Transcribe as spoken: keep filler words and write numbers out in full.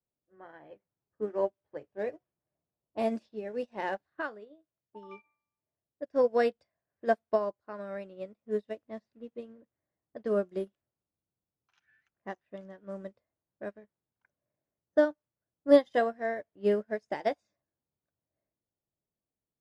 my Poodle playthrough. And here we have Holly, the little white fluffball Pomeranian, who's right now sleeping adorably, capturing that moment forever. So, I'm going to show her you her status.